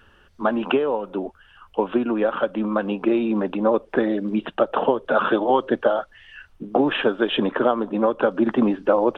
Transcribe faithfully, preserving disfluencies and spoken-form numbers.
מנהיגי הודו הובילו יחד עם מנהיגי מדינות מתפתחות אחרות את הגוש הזה שנקרא מדינות הבלתי מזדהות